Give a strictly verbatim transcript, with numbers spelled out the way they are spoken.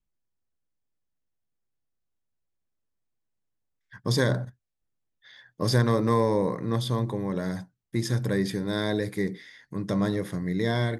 O sea, o sea, no, no, no son como las pizzas tradicionales que un tamaño familiar,